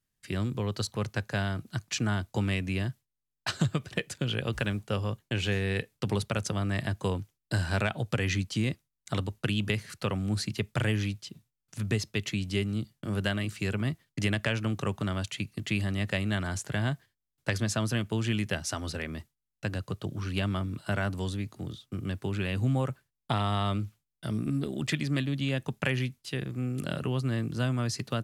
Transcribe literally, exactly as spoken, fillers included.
film, bolo to skôr taká akčná komédia, pretože okrem toho, že to bolo spracované ako hra o prežitie, alebo príbeh, v ktorom musíte prežiť v bezpečí deň v danej firme, kde na každom kroku na vás čí, číha nejaká iná nástraha, tak sme samozrejme použili tá, samozrejme, tak ako to už ja mám rád vo zvyku, sme použili aj humor a učili sme ľudí, ako prežiť rôzne zaujímavé situácie